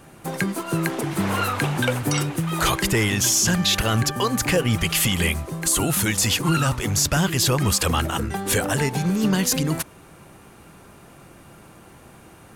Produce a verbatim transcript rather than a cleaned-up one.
Cocktails, Sandstrand und Karibik-Feeling. So fühlt sich Urlaub im Spa-Resort Mustermann an. Für alle, die niemals genug